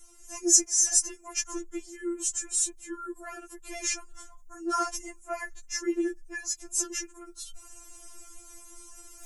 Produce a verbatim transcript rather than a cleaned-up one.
Things existing which could be used to secure gratification are not in fact treated as consumption goods.